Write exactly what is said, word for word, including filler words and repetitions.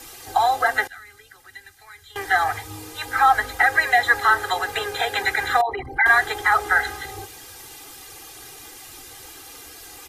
All weapons are illegal within the quarantine zone. He promised every measure possible was being taken to control these anarchic outbursts.